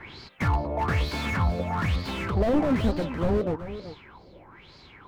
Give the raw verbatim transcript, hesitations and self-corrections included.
Played until the blade